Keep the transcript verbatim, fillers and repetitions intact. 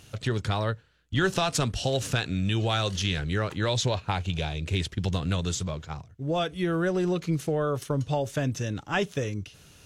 left here with Collar. Your thoughts on Paul Fenton, new Wild G M? You're you're also a hockey guy, in case people don't know this about Collar. What you're really looking for from Paul Fenton, I think,